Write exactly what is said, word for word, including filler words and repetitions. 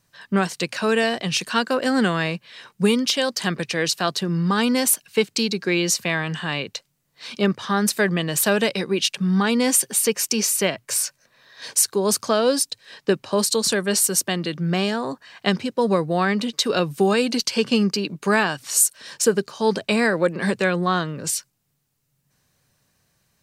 North Dakota and Chicago, Illinois, wind chill temperatures fell to minus fifty degrees Fahrenheit. In Ponsford, Minnesota, it reached minus sixty-six. Schools closed, the Postal Service suspended mail, and people were warned to avoid taking deep breaths so the cold air wouldn't hurt their lungs.